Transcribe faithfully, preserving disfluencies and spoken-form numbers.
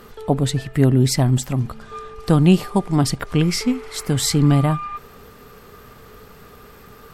όπως έχει πει ο Λουίς Άρμστρονγκ, τον ήχο που μας εκπλήσει στο σήμερα